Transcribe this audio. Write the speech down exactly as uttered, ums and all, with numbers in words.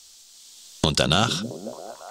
Und danach